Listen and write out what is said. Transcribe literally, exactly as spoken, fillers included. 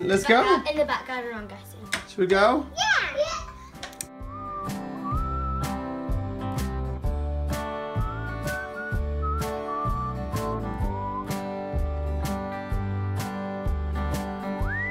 Let's go? Uh, in the back garden, I'm guessing. Should we go? Yeah! Yeah!